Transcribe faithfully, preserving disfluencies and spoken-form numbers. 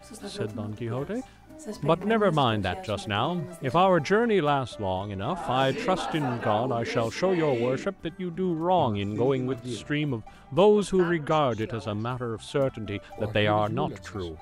said Don Quixote. "But never mind that just now. If our journey lasts long enough, I trust in God I shall show your worship that you do wrong in going with the stream of those who regard it as a matter of certainty that they are not true.